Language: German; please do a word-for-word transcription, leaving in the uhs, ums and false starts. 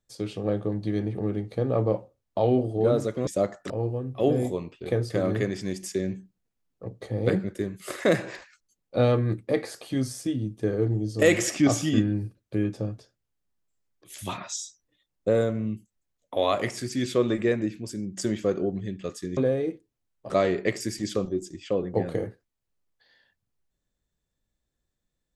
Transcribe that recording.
zwischen reinkommen, die wir nicht unbedingt kennen, aber Auron. Ja, sag mal, ich sag Auron. Auron. Kennst du den? Kenn ich nicht, zehn. Okay. Weg mit dem. ähm, X Q C, der irgendwie so X Q C. ein Bild hat. Was? Ähm, oh, X Q C ist schon Legende. Ich muss ihn ziemlich weit oben hin platzieren. Play. Drei. X Q C ist schon witzig. Schau den gerne. Okay.